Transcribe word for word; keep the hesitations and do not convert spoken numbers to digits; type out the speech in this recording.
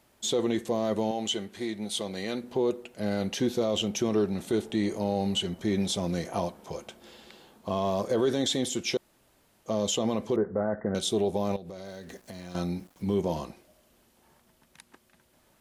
seventy-five ohms impedance on the input and two thousand two hundred fifty ohms impedance on the output. Uh, everything seems to check, uh, so I'm going to put it back in its little vinyl bag and move on.